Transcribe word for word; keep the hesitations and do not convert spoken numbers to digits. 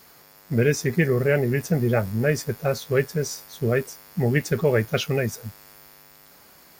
Bereziki lurrean ibiltzen dira, nahiz eta zuhaitzez zuhaitz mugitzeko gaitasuna izan.